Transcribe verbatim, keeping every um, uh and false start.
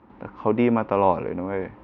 แต่เขาดีมาตลอดเลยนะเว้ย